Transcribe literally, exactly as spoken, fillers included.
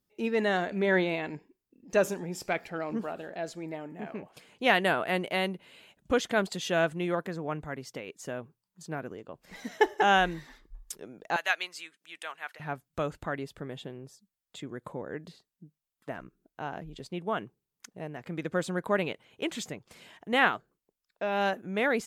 Even uh, Marianne doesn't respect her own brother, as we now know. Yeah, no. And, and push comes to shove. New York is a one-party state, so it's not illegal. um, uh, that means you, you don't have to have both parties' permissions to record them. Uh, you just need one, and that can be the person recording it. Interesting. Now, uh, Mary